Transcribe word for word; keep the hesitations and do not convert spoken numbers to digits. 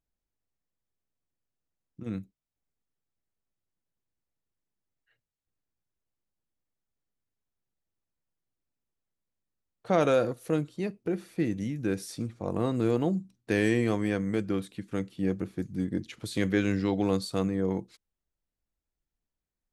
Hum. Cara, franquia preferida, assim, falando, eu não tenho a minha, meu Deus, que franquia preferida. Tipo assim, eu vejo um jogo lançando e eu